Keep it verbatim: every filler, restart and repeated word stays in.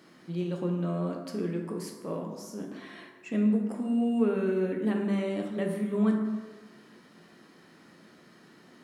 l'île Renotte, le Cosport. J'aime beaucoup euh, la mer, la vue loin,